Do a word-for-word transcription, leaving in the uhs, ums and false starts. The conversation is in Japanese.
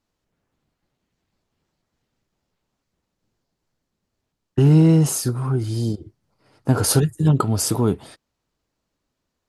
ええー、すごいいい。なんかそれってなんかもうすごい、